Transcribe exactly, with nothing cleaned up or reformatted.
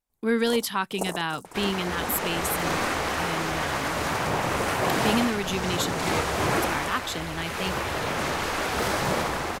we're really talking about being in that space and, and um, being in the rejuvenation period of inspired action. And I think